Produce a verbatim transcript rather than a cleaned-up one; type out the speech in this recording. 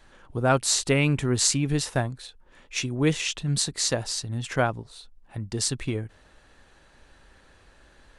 Without staying to receive his thanks, she wished him success in his travels and disappeared.